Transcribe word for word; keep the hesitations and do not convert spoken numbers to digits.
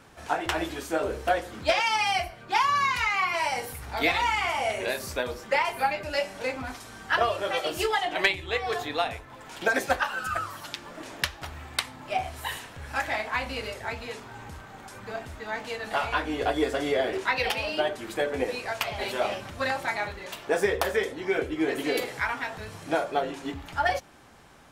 I need, I need you to sell it. Thank you. Yes! Yes! Okay. Yes! That's, that was... That's... Do I need to lick, lick my... I no, mean, no, honey, no, you want to... I mean, lick what you like. No, it's not. Yes. Okay, I did it. I get... Do I, do I get an A? I, I get, I guess, I get an A. I get a B? Thank you for stepping in. B? Okay, thank you. What else I got to do? That's it, that's it. You good, you good, you good. It? I don't have to... No, no, you... you.